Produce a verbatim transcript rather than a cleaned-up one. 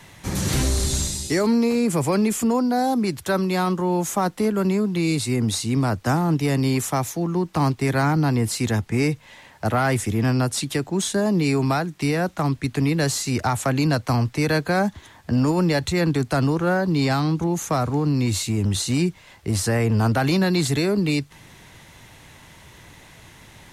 Eo amin'ny vavaon'ny finoana miditra amin'ny andro fahatelo anio ny G M J Mada andehan'ny fahafolo tanterahana ny Antsirabe. Raha iverenana antsika kosa ny omaly dia tampitoniana sy afaliana tanteraka no ny atrehan'ireo tanora ny andro faharoan'ny G M J izay nandalinan'izy ireo ny